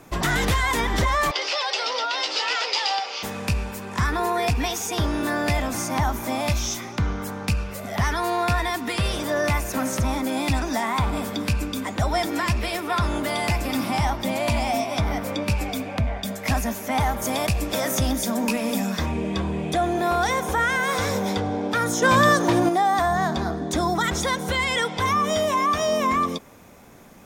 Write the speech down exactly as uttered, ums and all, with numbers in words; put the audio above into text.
I know it may seem a little selfish, but I don't wanna be the last one standing alive. I know it might be wrong, but I can help it, 'cause I felt it, it seems so real. Don't know if I'm, I'm strong enough to watch them fade away.